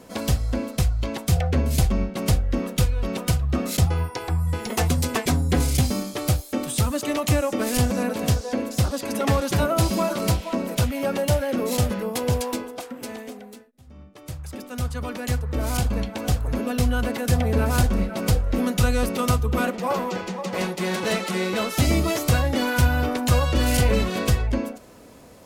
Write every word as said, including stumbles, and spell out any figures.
Tú sabes que no quiero perderte, sabes que este amor es tan fuerte, que también hable lo de los dos. Es que esta noche volveré a tocarte, cuando la luna deje de mirarte y me entregues todo tu cuerpo. Entiende que yo sigo extrañándote.